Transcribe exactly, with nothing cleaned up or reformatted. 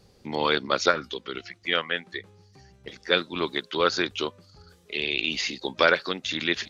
no es más alto, pero efectivamente el cálculo que tú has hecho, eh, y si comparas con Chile,